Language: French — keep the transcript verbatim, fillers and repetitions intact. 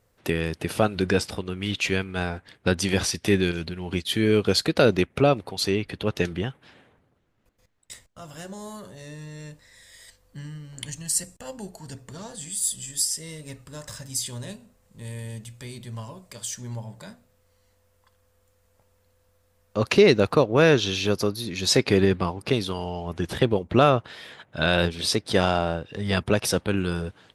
T'es, t'es fan de gastronomie, tu aimes euh, la diversité de, de nourriture. Est-ce que t'as des plats à me conseiller que toi t'aimes bien? Ah, vraiment, euh, hmm, je ne sais pas beaucoup de plats, juste je sais les plats traditionnels euh, du pays du Maroc, car je suis marocain. Ok, d'accord, ouais, j'ai j'ai entendu, je sais que les Marocains, ils ont des très bons plats. Euh, je sais qu'il y a, il y a un plat qui s'appelle le,